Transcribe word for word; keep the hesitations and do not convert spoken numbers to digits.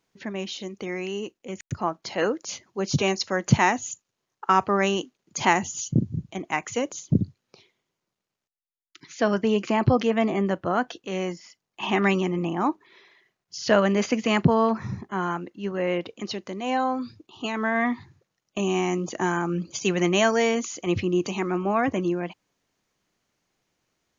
information theory is called TOTE, which stands for test, operate, test, and exits. So the example given in the book is hammering in a nail. So in this example, um, you would insert the nail, hammer, and um, see where the nail is. And if you need to hammer more, then you would